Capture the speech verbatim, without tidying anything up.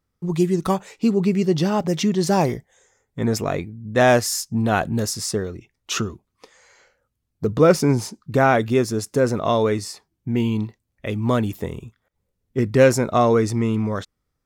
He will give you the car. He will give you the job that you desire. And it's like, that's not necessarily true. The blessings God gives us doesn't always mean a money thing. It doesn't always mean more